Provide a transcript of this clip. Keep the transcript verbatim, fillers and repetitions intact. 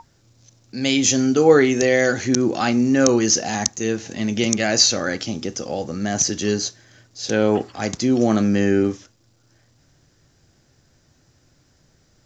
Majandori there, who I know is active. And again, guys, sorry I can't get to all the messages. So I do want to move